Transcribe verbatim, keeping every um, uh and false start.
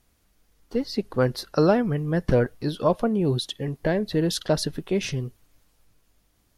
This sequence alignment method is often used in time series classification.